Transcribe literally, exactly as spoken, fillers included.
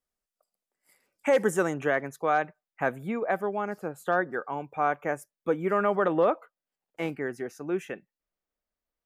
Hey Brazilian Dragon Squad, have you ever wanted to start your own podcast but you don't know where to look? Anchor is your solution.